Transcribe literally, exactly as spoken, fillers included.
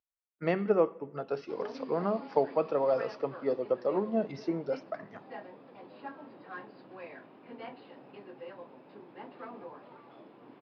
Membre del Club Natació Barcelona, fou quatre vegades campió de Catalunya i cinc d'Espanya.